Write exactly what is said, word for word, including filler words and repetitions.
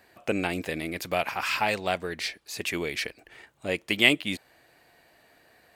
the ninth inning. It's about a high leverage situation. Like the Yankees